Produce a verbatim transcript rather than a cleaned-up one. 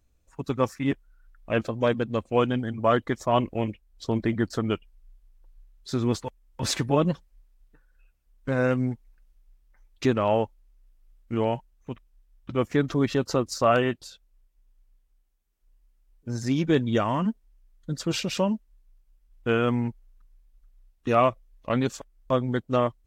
Fotografie, einfach mal mit einer Freundin in den Wald gefahren und so ein Ding gezündet. Ist so was draus geworden. Ähm, genau. Ja, fotografieren tue ich jetzt halt seit sieben Jahren inzwischen schon. Ähm, ja, angefangen mit einer